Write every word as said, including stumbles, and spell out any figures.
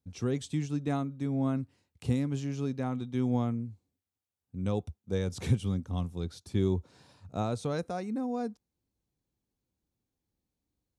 Drake's usually down to do one. Cam is usually down to do one. Nope, they had scheduling conflicts too. Uh, so I thought, you know what?